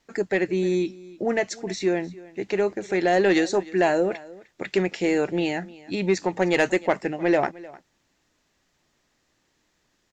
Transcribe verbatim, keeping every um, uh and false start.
que perdí una excursión, que creo que fue la del hoyo soplador, porque me quedé dormida y mis compañeras de cuarto no me levantaron.